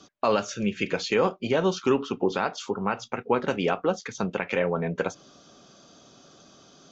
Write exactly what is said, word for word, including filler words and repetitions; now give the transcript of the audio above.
A l'escenificació hi ha dos grups oposats formats per quatre diables que s'entrecreuen entre si.